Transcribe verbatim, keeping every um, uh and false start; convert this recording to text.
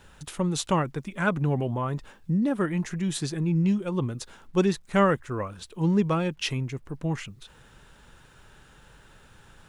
from the start that the abnormal mind never introduces any new elements, but is characterized only by a change of proportions.